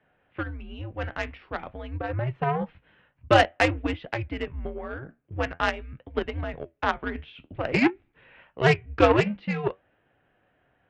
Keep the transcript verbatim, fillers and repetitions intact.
for me when I'm traveling by myself, but I wish I did it more when I'm living my average life. Like, going to